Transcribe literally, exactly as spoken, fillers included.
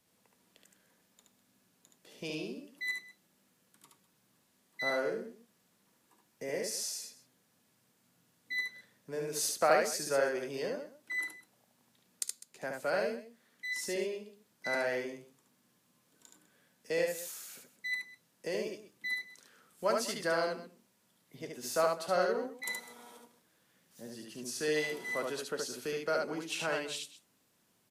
P O S, and then the space is over here, cafe, C A F E. Once you're done, hit the subtotal. As you can see, if I just press the feed button, we've changed